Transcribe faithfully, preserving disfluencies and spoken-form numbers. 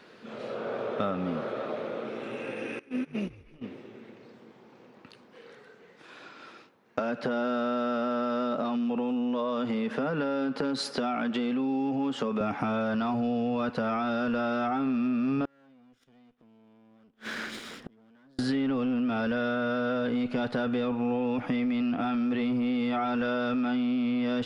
آمين. أتى أمر الله فلا تستعجلوه سبحانه وتعالى عما يشركون. ينزل الملائكة بالروح من أمره على من يشاء